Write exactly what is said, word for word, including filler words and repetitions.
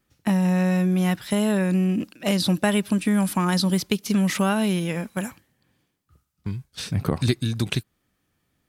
Euh, mais après, euh, elles n'ont pas répondu, enfin, elles ont respecté mon choix et euh, voilà. Mmh. D'accord. Les, donc, les,